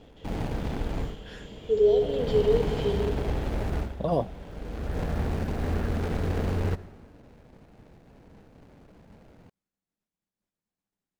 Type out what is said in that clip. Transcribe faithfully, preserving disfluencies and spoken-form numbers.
Главный герой фильма. А.